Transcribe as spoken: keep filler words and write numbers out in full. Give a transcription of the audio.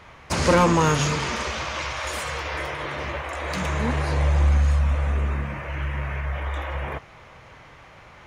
промажу.